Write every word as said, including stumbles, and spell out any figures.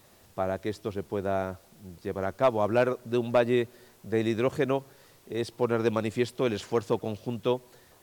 para que esto se pueda llevar a cabo. Hablar de un valle del hidrógeno es poner de manifiesto el esfuerzo conjunto